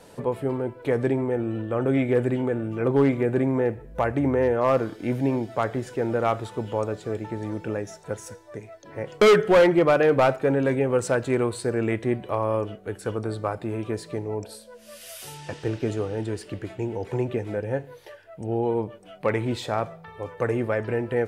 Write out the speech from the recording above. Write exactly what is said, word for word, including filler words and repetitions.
Perfume में gathering में, लौंडों की गैदरिंग में, लड़कों की गैदरिंग में, पार्टी में और इवनिंग पार्टीज़ के अंदर आप इसको बहुत अच्छे तरीके से यूटिलाइज कर सकते हैं। थर्ड पॉइंट के बारे में बात करने लगे हैं वर्साचे रोज से रिलेटेड, और एक ज़बरदस्त बात यह है कि इसके नोट्स एप्पल के जो हैं, जो इसकी बिगनिंग ओपनिंग के अंदर हैं, वो बड़े ही शार्प और बड़े ही वाइब्रेंट हैं।